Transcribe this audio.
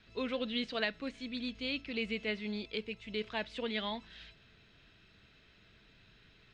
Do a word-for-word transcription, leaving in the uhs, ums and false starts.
Aujourd'hui, sur la possibilité que les États-Unis effectuent des frappes sur l'Iran,